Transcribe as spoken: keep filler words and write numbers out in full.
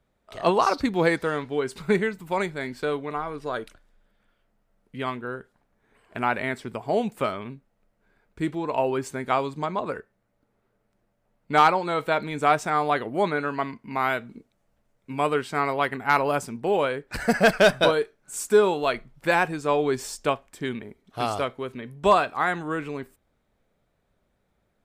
guest. A lot of people hate their own voice, but here's the funny thing. So when I was like younger and I'd answer the home phone, people would always think I was my mother. Now, I don't know if that means I sound like a woman or my my mother sounded like an adolescent boy, but still, like, that has always stuck to me and huh. stuck with me. But I am originally